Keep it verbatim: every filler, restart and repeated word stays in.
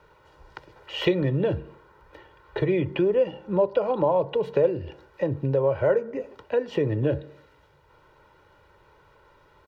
Syngende. Kryturet måtte ha mat og stell, enten det var helg eller syngende.